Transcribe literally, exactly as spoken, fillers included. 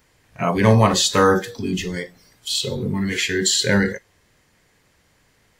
Uh, we don't want to starve the glue joint, so we want to make sure it's